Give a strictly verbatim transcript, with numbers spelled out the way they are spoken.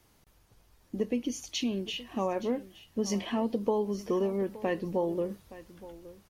The biggest change, however, was in how the ball was delivered by the bowler.